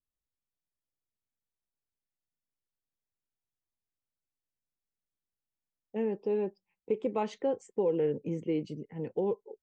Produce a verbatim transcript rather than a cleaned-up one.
Evet, evet. Peki başka sporların izleyici hani o